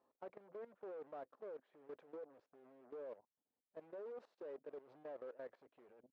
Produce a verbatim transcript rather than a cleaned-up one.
I can bring forward my clerks who were to witness the new will, and they will state that it was never executed.